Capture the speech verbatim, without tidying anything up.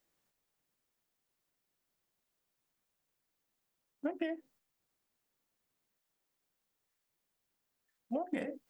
Ok, ok.